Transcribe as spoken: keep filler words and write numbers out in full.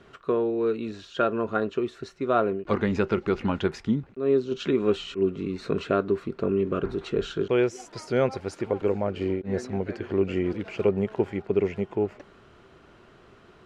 szkoły i z Czarnochańczą i z festiwalem. Organizator Piotr Malczewski. No jest życzliwość ludzi, sąsiadów i to mnie bardzo cieszy. To jest fascynujący festiwal, gromadzi niesamowitych ludzi i przyrodników i podróżników.